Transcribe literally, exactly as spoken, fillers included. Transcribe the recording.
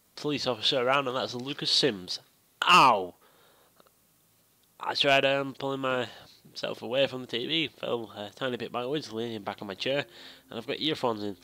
police officer around, and that's Lucas Sims. Ow! I tried um, pulling myself away from the T V, fell a tiny bit backwards, leaning back on my chair, and I've got earphones in.